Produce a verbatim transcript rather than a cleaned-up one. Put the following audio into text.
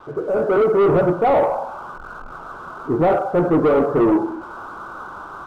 The Luther himself is not simply going to